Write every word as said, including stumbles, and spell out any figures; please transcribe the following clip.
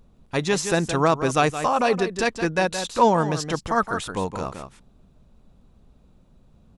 I just sent her up as I thought I detected that score Mister Parker spoke of.